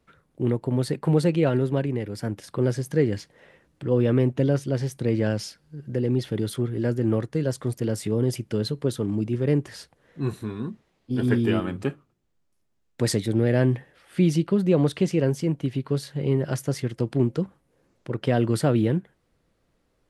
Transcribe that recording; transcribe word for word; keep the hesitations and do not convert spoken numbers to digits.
Uno, ¿cómo se, cómo se guiaban los marineros antes con las estrellas? Pero obviamente las, las estrellas del hemisferio sur y las del norte y las constelaciones y todo eso pues son muy diferentes. Ujú, Y efectivamente. pues ellos no eran físicos, digamos que sí eran científicos en- hasta cierto punto, porque algo sabían,